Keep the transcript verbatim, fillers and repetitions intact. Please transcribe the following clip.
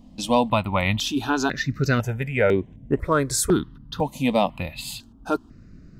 as well, by the way, and she has actually put out a video replying to Swoop, talking about this. Her